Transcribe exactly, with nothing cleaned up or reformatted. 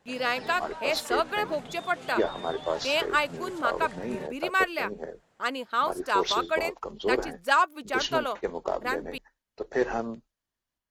गिरायकांक हें सगळें भोगचें पडटा तें आयकून म्हाका भिरभिरी मारल्या आनी हांव स्टाफाकडेन ताची जाप विचारतलों. रांदपी